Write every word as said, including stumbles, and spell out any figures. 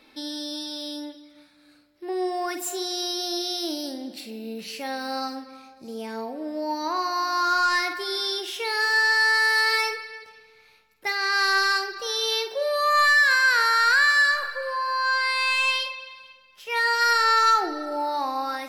母亲之声了我的身，当的光辉照我